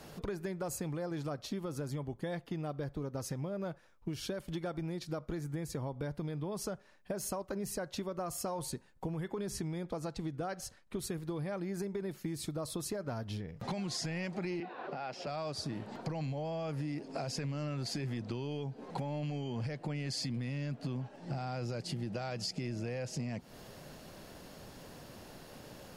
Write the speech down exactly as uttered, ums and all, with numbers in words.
O presidente da Assembleia Legislativa, Zezinho Albuquerque, na abertura da semana, o chefe de gabinete da presidência, Roberto Mendonça, ressalta a iniciativa da Salce como reconhecimento às atividades que o servidor realiza em benefício da sociedade. Como sempre, a Salce promove a Semana do Servidor como reconhecimento às atividades que exercem aqui.